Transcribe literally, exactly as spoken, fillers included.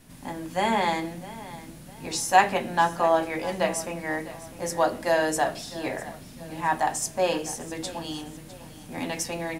And then your second knuckle of your index finger is what goes up here. You have that space in between your index finger and